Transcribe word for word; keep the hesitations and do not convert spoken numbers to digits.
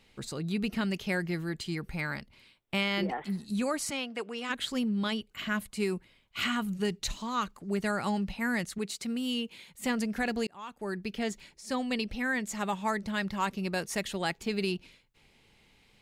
So you become the caregiver to your parent. And yes. You're saying that we actually might have to have the talk with our own parents, which to me sounds incredibly awkward because so many parents have a hard time talking about sexual activity